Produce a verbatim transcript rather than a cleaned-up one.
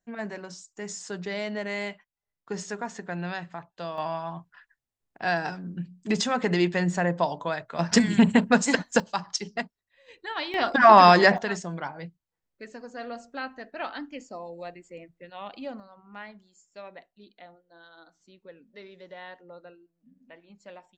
film dello stesso genere, questo qua secondo me è fatto, ehm, diciamo che devi pensare poco, ecco, cioè, Mm. è abbastanza facile. No, io infatti Però gli questa attori sono bravi. Questa cosa dello splatter, però anche Saw, ad esempio, no? Io non ho mai visto, vabbè, lì è un uh, sequel, devi vederlo dal- dall'inizio alla